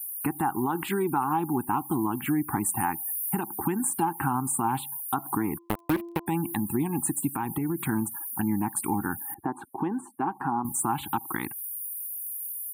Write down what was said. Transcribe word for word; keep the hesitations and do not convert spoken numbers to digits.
Get that luxury vibe without the luxury price tag. Hit up quince.com slash upgrade for free shipping and three hundred sixty-five day returns on your next order. That's quince.com slash upgrade.